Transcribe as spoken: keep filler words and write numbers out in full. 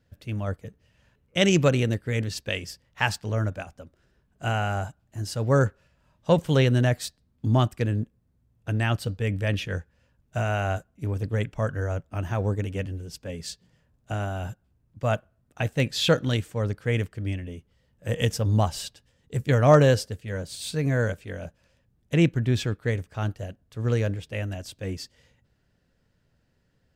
N F T market. Anybody in the creative space has to learn about them. Uh, and so we're hopefully in the next month going to announce a big venture uh, with a great partner on, on how we're going to get into the space. Uh, but I think certainly for the creative community, it's a must. If you're an artist, if you're a singer, if you're a any producer of creative content, to really understand that space.